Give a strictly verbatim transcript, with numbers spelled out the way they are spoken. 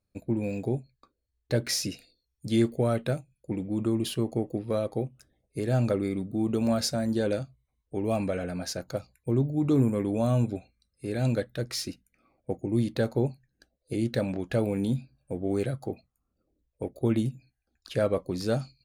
nkulungo takisi gy'ekwata ku luguudo olusooka okuvaako era nga lwe luguudo mwasanjala olwambalala Masaka. Oluguudo luno luwanvu era nga takisi okuluyitako eyita mu butawuni obuwerako okuli Kyabakuza